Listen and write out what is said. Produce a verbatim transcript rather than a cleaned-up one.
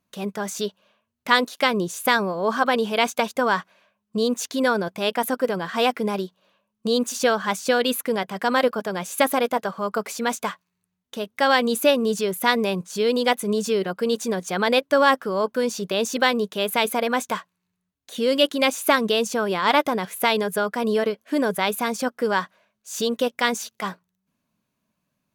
検討し、短期間に資産を大幅に減らした人は認知機能の低下速度が速くなり、認知症発症リスクが高まることが示唆されたと報告しました。結果はにせんにじゅうさんねんじゅうにがつにじゅうろくにちのジャマネットワークオープン誌電子版に掲載されました。急激な資産減少や新たな負債の増加による負の財産ショックは心血管疾患、